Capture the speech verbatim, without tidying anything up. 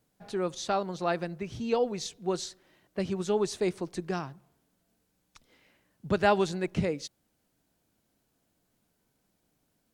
of Solomon's life, and he always was that he was always faithful to God. But that wasn't the case.